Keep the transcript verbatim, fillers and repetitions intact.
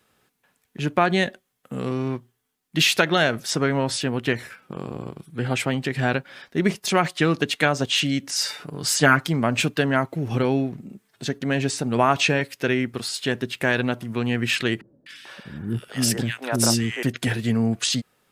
Každopádně, když takhle se bavíme vlastně o těch vyhlašování těch her, teď bych třeba chtěl teďka začít s nějakým one-shotem, nějakou hrou. Řekněme, že jsem nováček, který prostě teďka jeden na té vlně vyšly hezký pětky hrdinů, pří